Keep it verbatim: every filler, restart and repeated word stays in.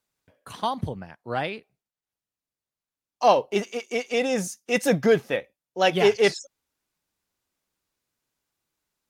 compliment, right? Oh, it it, it is. It's a good thing. Like yes. if